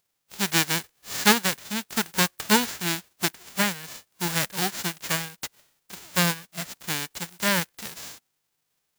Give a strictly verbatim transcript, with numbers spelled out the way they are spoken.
He did it so that he could work closely with friends who had also joined the film as creative directors.